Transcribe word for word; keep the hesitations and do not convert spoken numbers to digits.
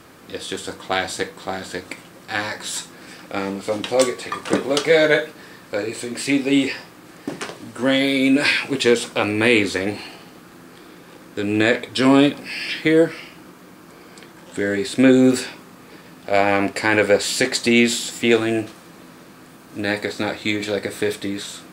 It's just a classic, classic axe. Um, let's unplug it, take a quick look at it. Uh, you can see the grain, which is amazing. The neck joint here, very smooth. Um, kind of a sixties feeling neck. It's not huge like a fifties.